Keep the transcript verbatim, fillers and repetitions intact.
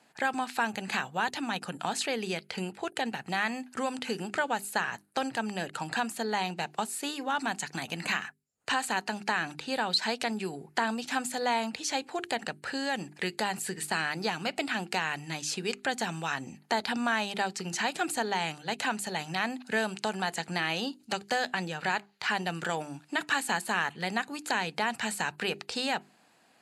เรามาฟังกันค่ะว่าทำไมคนออสเตรเลียถึงพูดกันแบบนั้นรวมถึงประวัติศาสตร์ต้นกำเนิดของคำแสแลงแบบออสซี่ว่ามาจากไหนกันค่ะภาษาต่างๆที่เราใช้กันอยู่ต่างมีคำแสแลงที่ใช้พูดกันกับเพื่อนหรือการสื่อสารอย่างไม่เป็นทางการในชีวิตประจำวันแต่ทำไมเราจึงใช้คำแสลงและคำแสลงนั้นเริ่มต้นมาจากไหนดร.อัญญรัตน์ ทานดำรงนักภาษาศาสตร์และนักวิจัยด้านภาษาเปรียบเทียบ